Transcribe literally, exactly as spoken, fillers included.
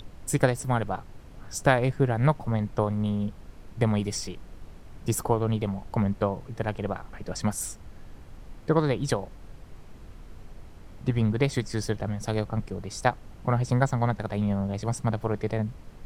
追加で質問あれば、スター F 欄のコメントにでもいいですし、ディスコードにでもコメントをいただければ回答します。ということで以上、リビングで集中するための作業環境でした。この配信が参考になった方、いいねをお願いします。まだフォローいただいて